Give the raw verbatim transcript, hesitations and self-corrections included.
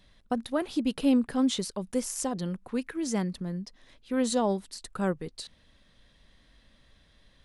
But when he became conscious of this sudden, quick resentment, he resolved to curb it.